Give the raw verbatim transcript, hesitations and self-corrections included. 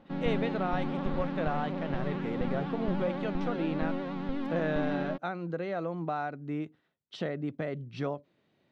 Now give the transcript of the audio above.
e vedrai che ti porterà al canale Telegram. Comunque chiocciolina eh, Andrea Lombardi c'è di peggio.